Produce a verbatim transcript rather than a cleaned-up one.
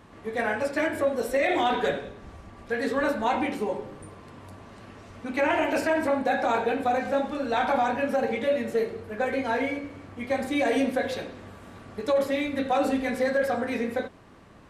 You can understand from the same organ, that is known as morbid zone. You cannot understand from that organ. For example, lot of organs are hidden inside. Regarding eye, you can see eye infection. Without seeing the pulse, you can say that somebody is infected.